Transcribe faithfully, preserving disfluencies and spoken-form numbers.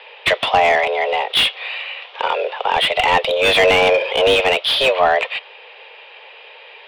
your player in your niche. Um, allows you to add the username and even a keyword.